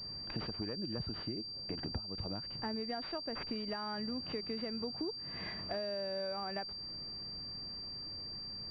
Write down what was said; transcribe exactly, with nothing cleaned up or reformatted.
Christophe Willem, et de l'associer quelque part à votre marque? Ah mais bien sûr, parce qu'il a un look que j'aime beaucoup. Euh, la